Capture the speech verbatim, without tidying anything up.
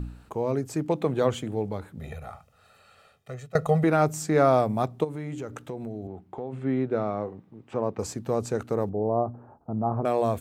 koalícii, potom v ďalších voľbách vyhrá. Takže tá kombinácia Matovič a k tomu COVID a celá tá situácia, ktorá bola, nahrala